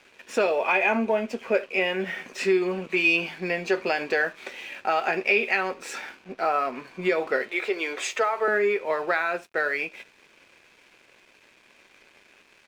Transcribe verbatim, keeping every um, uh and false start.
So I am going to put into the Ninja blender uh, an eight ounce um, yogurt. You can use strawberry or raspberry.